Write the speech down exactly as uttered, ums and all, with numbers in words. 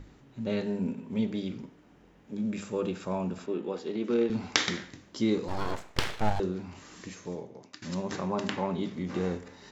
and then maybe before they found the food was edible, they kill all before you know someone found it with the